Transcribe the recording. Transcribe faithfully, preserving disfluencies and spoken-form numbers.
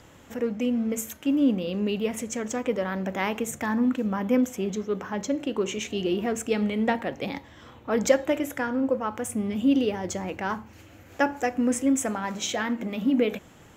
फरुद्दीन मिस्किनी ने मीडिया से चर्चा के दौरान बताया कि इस कानून के माध्यम से जो विभाजन की कोशिश की गई है उसकी हम निंदा करते हैं और जब तक इस कानून को वापस नहीं लिया जाएगा तब तक मुस्लिम समाज शांत नहीं बैठे